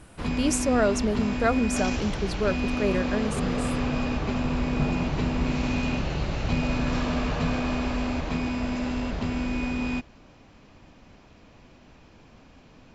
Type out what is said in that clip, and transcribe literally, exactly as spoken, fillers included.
These sorrows made him throw himself into his work with greater earnestness.